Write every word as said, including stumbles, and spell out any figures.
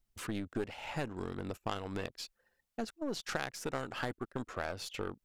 for you good headroom in the final mix, as well as tracks that aren't hyper-compressed or